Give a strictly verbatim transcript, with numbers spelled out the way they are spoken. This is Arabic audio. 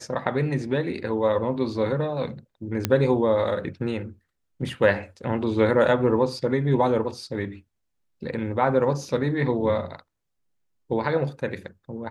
صراحة بالنسبة لي هو رونالدو الظاهرة، بالنسبة لي هو اتنين مش واحد. رونالدو الظاهرة قبل الرباط الصليبي وبعد الرباط الصليبي، لأن بعد الرباط الصليبي هو هو حاجة مختلفة. هو